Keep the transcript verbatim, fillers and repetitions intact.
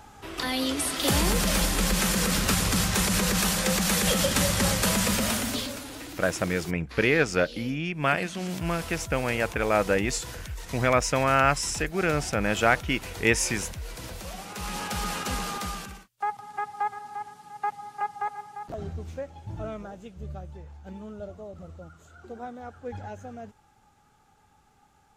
Are you scared? Para essa mesma empresa, e mais uma questão aí atrelada a isso com relação à segurança, né? Já que esses magic दिखा के unknown लड़का और मरता हूँ तो भाई मैं आपको एक ऐसा मैजिक